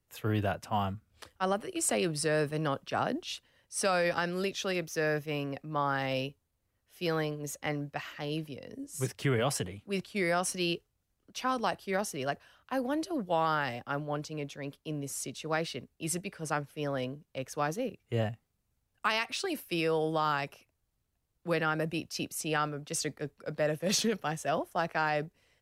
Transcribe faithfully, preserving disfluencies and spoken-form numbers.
through that time. I love that you say observe and not judge. So I'm literally observing my feelings and behaviours. With curiosity. With curiosity, childlike curiosity. Like, I wonder why I'm wanting a drink in this situation. Is it because I'm feeling X, Y, Z? Yeah. I actually feel like when I'm a bit tipsy, I'm just a, a, a better version of myself. Like I